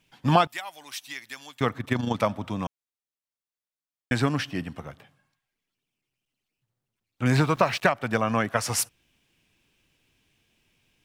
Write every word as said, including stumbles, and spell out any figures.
Numai diavolul știe de multe ori cât e mult am putut noi. Dumnezeu nu știe, din păcate. Dumnezeu tot așteaptă de la noi ca să